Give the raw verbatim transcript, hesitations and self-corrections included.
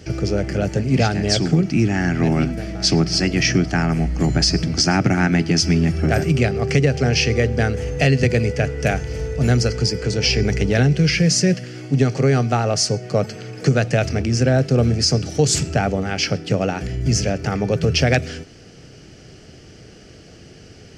A Közel-Keleten, Irán nélkül. Szó volt Iránról, szó volt az Egyesült Államokról, beszéltünk az Ábrahám egyezményekről. Tehát igen, a kegyetlenség egyben elidegenítette a nemzetközi közösségnek egy jelentős részét, ugyanakkor olyan válaszokat követelt meg Izraeltől, ami viszont hosszú távon áshatja alá Izrael támogatottságát.